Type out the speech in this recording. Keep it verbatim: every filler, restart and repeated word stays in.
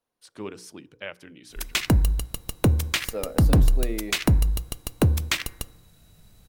go to sleep after knee surgery? So essentially,